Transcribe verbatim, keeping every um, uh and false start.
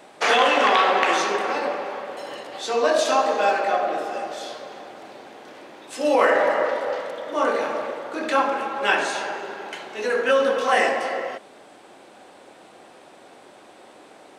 Going on is incredible. So let's talk about a couple of things. Ford Motor Company, good company, nice. They're going to build a plant.